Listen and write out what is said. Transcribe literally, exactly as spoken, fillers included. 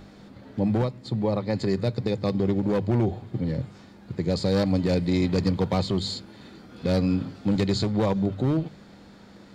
membuat sebuah rangkaian cerita ketika tahun dua ribu dua puluh, ya, ketika saya menjadi Danjen Kopassus, dan menjadi sebuah buku